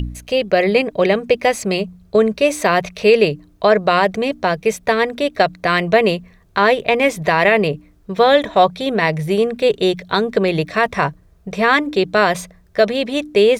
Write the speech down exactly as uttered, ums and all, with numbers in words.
के Berlin Olympics में उनके साथ खेले और बाद में पाकिस्तान के कप्तान बने, आई एन एस दारा ने, वर्ल्ड हॉकी मैगज़ीन के एक अंक में लिखा था, ध्यान के पास, कभी भी तेज़